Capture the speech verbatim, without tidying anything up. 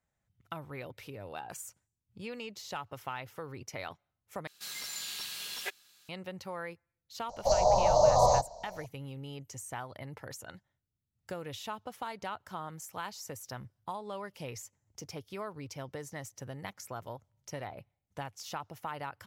A real P O S. You need Shopify for retail. From inventory, Shopify P O S has everything you need to sell in person. Go to shopify.com slash system, all lowercase, to take your retail business to the next level today. That's shopify dot com.